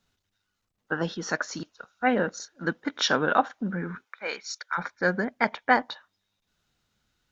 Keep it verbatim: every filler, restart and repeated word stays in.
Whether he succeeds or fails, the pitcher will often be replaced after the at-bat.